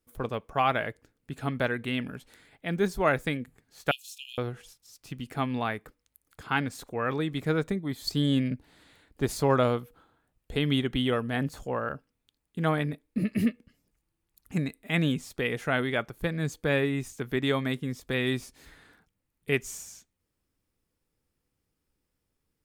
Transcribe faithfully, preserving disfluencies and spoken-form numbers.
for the product become better gamers. And this is where I think stuff starts to become like kind of squirrely, because I think we've seen this sort of pay me to be your mentor, you know, in in any space, right? We got the fitness space, the video making space. It's